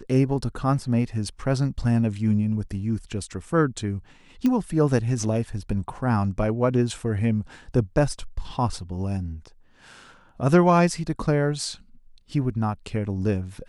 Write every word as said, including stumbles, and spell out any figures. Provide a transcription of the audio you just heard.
able to consummate his present plan of union with the youth just referred to, he will feel that his life has been crowned by what is for him the best possible end. Otherwise, he declares, he would not care to live,